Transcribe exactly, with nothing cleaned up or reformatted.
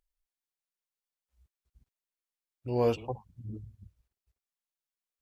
Ouais, je pense.